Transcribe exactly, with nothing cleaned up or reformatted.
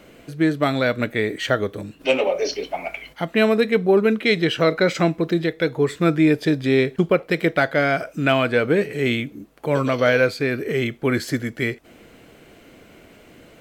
SBS বাংলায় আপনাকে স্বাগতম। ধন্যবাদ এসবিএস বাংলাকে। আপনি আমাদেরকে বলবেন কি যে সরকার সম্প্রতি যে একটা ঘোষণা দিয়েছে যে সুপার থেকে টাকা নেওয়া যাবে এই করোনা ভাইরাসের এই পরিস্থিতিতে,